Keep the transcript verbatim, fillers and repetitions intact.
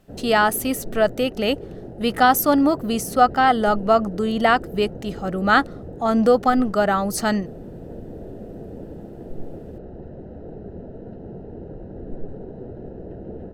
ठियासिस प्रत्येकले विकासोन्मुख विश्वका लगभग दुई लाख व्यक्तिहरूमा अन्धोपन गराउँछन्।